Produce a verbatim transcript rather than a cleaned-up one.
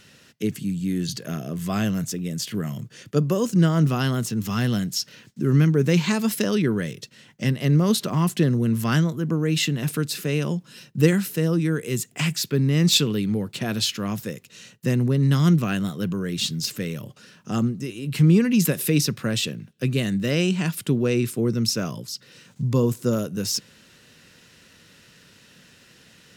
if you used uh, violence against Rome. But both nonviolence and violence, remember, they have a failure rate. And, and most often when violent liberation efforts fail, their failure is exponentially more catastrophic than when nonviolent liberations fail. Um, the communities that face oppression, again, they have to weigh for themselves both the the